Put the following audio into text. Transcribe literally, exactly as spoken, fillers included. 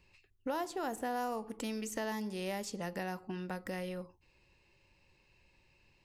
Lwaki wasalawo okutimbisa langi eya kiragala ku mbaga yo?